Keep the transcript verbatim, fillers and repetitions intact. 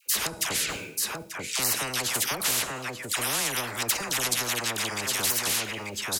İnsandaki hak, insandaki hukukuna ve rahmetin derecelerine girmek lazım.